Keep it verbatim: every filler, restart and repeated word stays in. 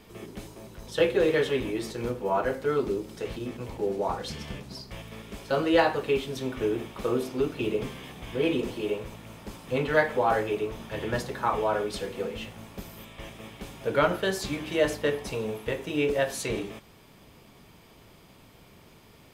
Circulators are used to move water through a loop to heat and cool water systems. Some of the applications include closed-loop heating, radiant heating, indirect water heating, and domestic hot water recirculation. The Grundfos U P S fifteen fifty-eight F C